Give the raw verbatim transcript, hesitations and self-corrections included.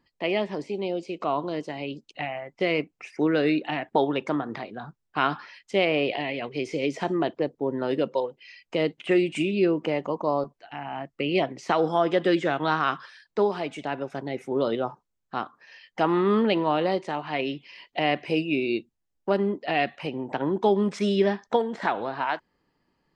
第一，頭先你好似講嘅就係、是、誒，即、呃、係、就是、婦女誒、呃、暴力嘅問題啦，嚇、啊，即係誒，尤其是係親密嘅伴侶嘅暴力嘅最主要嘅嗰、那個誒俾、呃、人受害嘅對象啦，嚇、啊，都係絕大部分係婦女咯，嚇、啊。咁另外咧就係、是、誒、呃，譬如均誒、呃、平等工資咧，工酬啊嚇。